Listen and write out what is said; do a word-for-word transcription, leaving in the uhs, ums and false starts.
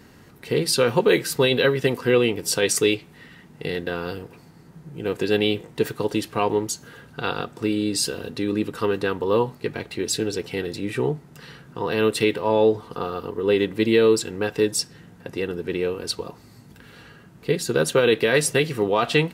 Okay, so I hope I explained everything clearly and concisely, and uh, you know, if there's any difficulties, problems, uh, please uh, do leave a comment down below. Get back to you as soon as I can, as usual. I'll annotate all uh, related videos and methods at the end of the video as well. Okay, so that's about it, guys. Thank you for watching.